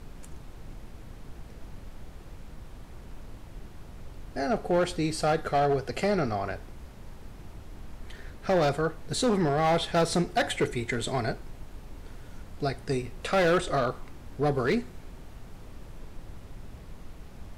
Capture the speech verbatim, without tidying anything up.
And of course the sidecar with the cannon on it. However, the Silver Mirage has some extra features on it, like the tires are rubbery,